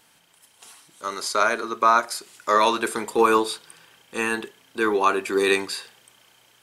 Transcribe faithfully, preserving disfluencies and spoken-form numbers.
on the side of the box are all the different coils and their wattage ratings.